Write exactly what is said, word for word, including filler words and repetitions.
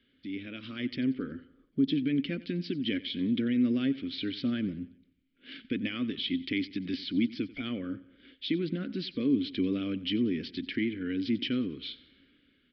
He had a high temper, which had been kept in subjection during the life of Sir Simon. But now that she had tasted the sweets of power, she was not disposed to allow Julius to treat her as he chose.